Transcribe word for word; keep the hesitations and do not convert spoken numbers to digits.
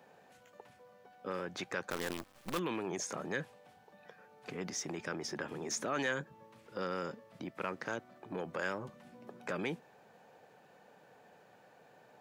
uh, jika kalian belum menginstalnya. Oke, di sini kami sudah menginstalnya uh, di perangkat mobile kami.